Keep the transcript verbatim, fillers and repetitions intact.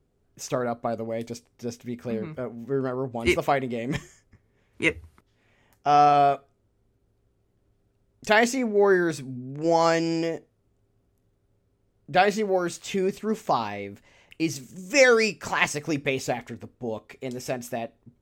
startup, by the way, just just to be clear. Mm-hmm. Uh, remember, one's yep. the fighting game. Yep. Uh, Dynasty Warriors one, Dynasty Warriors two through five is very classically based after the book in the sense that